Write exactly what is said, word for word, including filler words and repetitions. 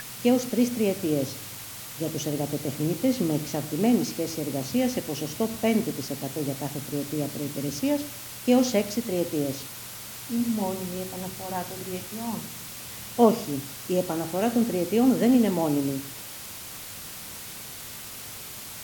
και ως τρεις τριετιές. Για τους εργατοτεχνίτες με εξαρτημένη σχέση εργασίας σε ποσοστό πέντε τοις εκατό για κάθε τριετία προϋπηρεσίας και ως έξι τριετιές. Η μόνιμη επαναφορά των τριετιών? Όχι, η επαναφορά των τριετιών δεν είναι μόνιμη.